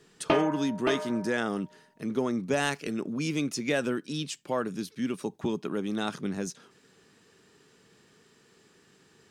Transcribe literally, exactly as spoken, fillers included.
totally breaking down and going back and weaving together each part of this beautiful quilt that Rabbi Nachman has